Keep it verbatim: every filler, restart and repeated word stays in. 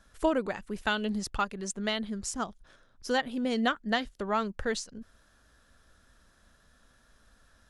photograph we found in his pocket is the man himself, so that he may not knife the wrong person.